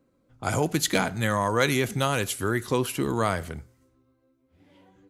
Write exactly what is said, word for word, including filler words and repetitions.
I hope it's gotten there already. If not, it's very close to arriving.